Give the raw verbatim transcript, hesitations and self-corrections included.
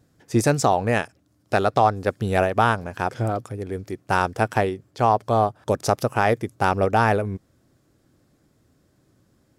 ซีซั่นสองเนี่ยแต่ละตอนจะมีอะไรบ้างนะครับก็อย่าลืมติดตามถ้าใครชอบก็กด ซับสไครบ์ ติดตามเราได้แล้ว